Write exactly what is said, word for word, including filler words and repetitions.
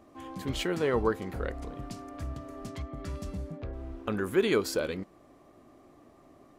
to ensure they are working correctly. Under Video Setting,